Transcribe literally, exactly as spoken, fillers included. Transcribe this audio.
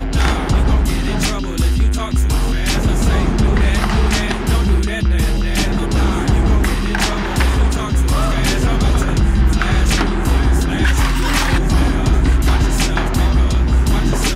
You gon' get in trouble if you talk too fast. I say do that, do that, don't do that, that, that. Nah, you gon' get in trouble if you talk too fast. I'm about to flash you, flash you, watch yourself, nigga, watch yourself.